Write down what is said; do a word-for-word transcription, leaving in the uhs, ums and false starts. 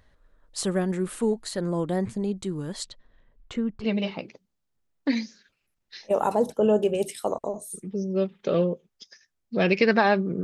Sir Andrew Ffoulkes and Lord Anthony Dewhurst, two تعملي حاجة ايوه عملت كل واجباتي خلاص. بالظبط اه بعد كده بقى